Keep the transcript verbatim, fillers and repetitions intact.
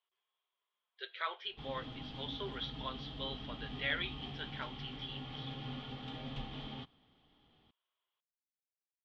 The county board is also responsible for the Derry inter-county teams.